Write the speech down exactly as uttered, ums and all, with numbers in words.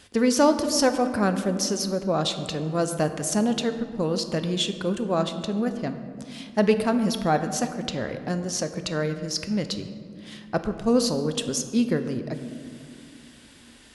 The result of several conferences with Washington was that the senator proposed that he should go to Washington with him and become his private secretary and the secretary of his committee, a proposal which was eagerly